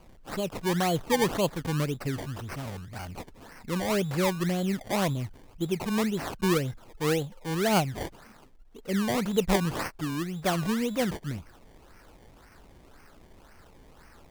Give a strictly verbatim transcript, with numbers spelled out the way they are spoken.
Such were my philosophical meditations as I advanced, when I observed the man in armour, with a tremendous spear, or, or lance, and mounted upon a stool, advancing against me.